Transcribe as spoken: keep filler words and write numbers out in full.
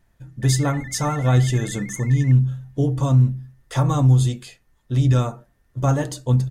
Bislang zahlreiche Symphonien, Opern, Kammermusik, Lieder, Ballett und